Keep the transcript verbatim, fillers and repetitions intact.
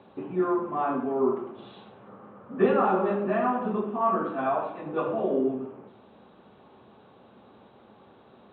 hear my words. Then I went down to the potter's house, and behold,